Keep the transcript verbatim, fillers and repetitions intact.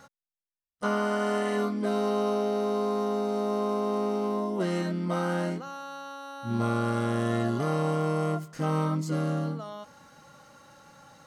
I'll know when my, my love comes along.